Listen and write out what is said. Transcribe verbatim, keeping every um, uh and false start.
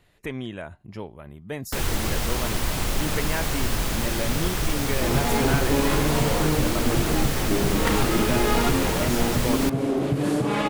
settemila giovani, ben settemila giovani impegnati nel meeting nazionale della politica.